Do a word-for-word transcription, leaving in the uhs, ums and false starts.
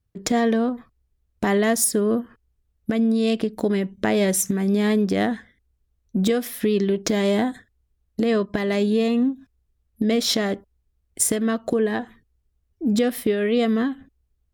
Otalo, Palaso manyinge kikome Pius Manyanja, Geoffrey Lutaya, Leo Palayeng, Meshack Semakula, Geoffrey Oriema,